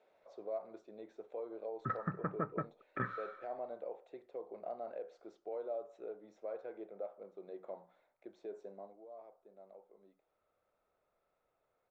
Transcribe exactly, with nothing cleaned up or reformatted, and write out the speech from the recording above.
zu warten, bis die nächste Folge rauskommt und und und. Ich werde permanent auf TikTok und anderen Apps gespoilert, wie es weitergeht und dachte mir so, nee komm, gib's jetzt den Mann Ruhe, hab den dann auch irgendwie